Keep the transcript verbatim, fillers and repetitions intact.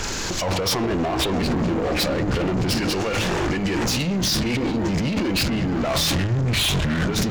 Auch das haben wir in Nachsorgestudien aufzeigen können. Das wird so weit, wenn wir Teams gegen Individuen spielen lassen, dass die